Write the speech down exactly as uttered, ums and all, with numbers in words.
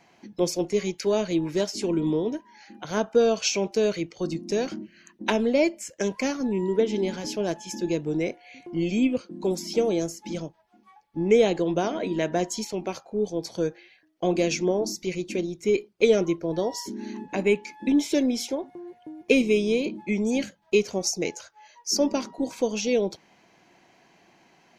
Dans son territoire et ouvert sur le monde, rappeur, chanteur et producteur, Hamlet incarne une nouvelle génération d'artistes gabonais, libres, conscients et inspirants. Né à Gamba, il a bâti son parcours entre engagement, spiritualité et indépendance, avec une seule mission, éveiller, unir et transmettre. Son parcours forgé entre